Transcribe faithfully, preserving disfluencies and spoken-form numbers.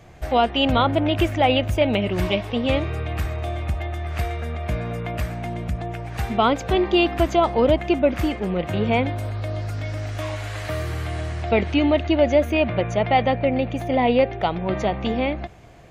ख्वातीन मां बनने की सलाहियत से महरूम रहती हैं। बांझपन की एक वजह औरत की बढ़ती उम्र भी है। बढ़ती उम्र की वजह से बच्चा पैदा करने की सलाहियत कम हो जाती है।